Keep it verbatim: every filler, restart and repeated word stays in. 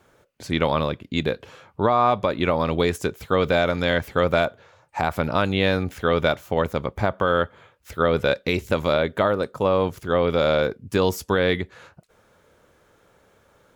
So you don't want to like eat it raw, but you don't want to waste it. Throw that in there. Throw that half an onion. Throw that fourth of a pepper. Throw the eighth of a garlic clove. Throw the dill sprig.